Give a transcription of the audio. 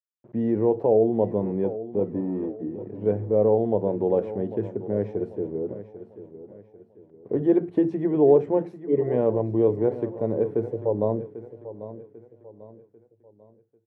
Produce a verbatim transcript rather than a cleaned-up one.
bir rota olmadan ya da bir rehber olmadan dolaşmayı, keşfetmeyi aşırı seviyorum. O gelip keçi gibi dolaşmak istiyorum ya ben bu yaz gerçekten Efes'e falan.